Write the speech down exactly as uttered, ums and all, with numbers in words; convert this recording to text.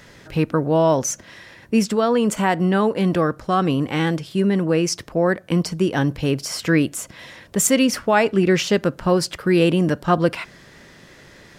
paper walls. These dwellings had no indoor plumbing and human waste poured into the unpaved streets. The city's white leadership opposed creating the public